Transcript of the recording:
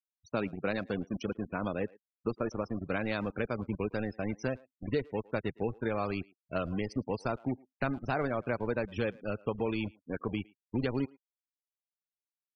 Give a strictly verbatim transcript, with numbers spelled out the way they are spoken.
dostali k zbraniam, to je myslím všeobecne známa vec, dostali sa vlastne k zbraniam prepadnutím policajnej stanice, kde v podstate postrieľali e, miestnu posádku. Tam zároveň ale treba povedať, že e, to boli akoby ľudia v